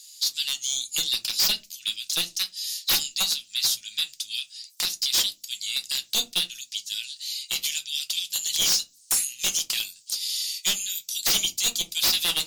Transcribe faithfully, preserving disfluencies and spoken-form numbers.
maladie et de la CARSAT pour les retraites sont désormais sous le même toit, quartier Champ-de-Poignet, à deux pas de l'hôpital et du laboratoire d'analyse médicale. Une proximité qui peut s'avérer